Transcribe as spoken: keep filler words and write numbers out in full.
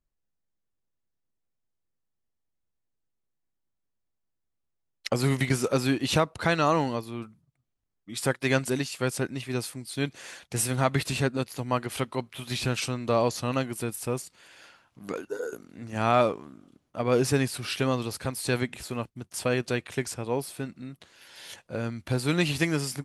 Also wie gesagt, also ich habe keine Ahnung, also ich sag dir ganz ehrlich, ich weiß halt nicht, wie das funktioniert. Deswegen habe ich dich halt jetzt nochmal gefragt, ob du dich dann schon da auseinandergesetzt hast. Weil, ähm, ja, aber ist ja nicht so schlimm, also das kannst du ja wirklich so nach mit zwei, drei Klicks herausfinden. Ähm, persönlich, ich denke, das ist eine